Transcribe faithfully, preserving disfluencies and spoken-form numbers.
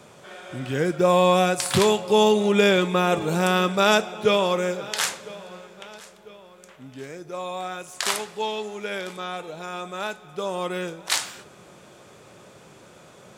گدا از تو قول مرحمت داره، گدا از تو قول مرحمت داره.